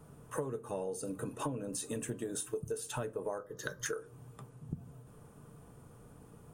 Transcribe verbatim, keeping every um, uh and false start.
protocols and components introduced with this type of architecture.